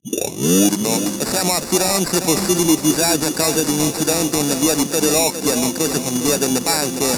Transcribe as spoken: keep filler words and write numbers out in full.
Siamo a Firenze, possibili disagi a causa di un incidente in via Vittorio Locchi all'incrocio con via delle Banche.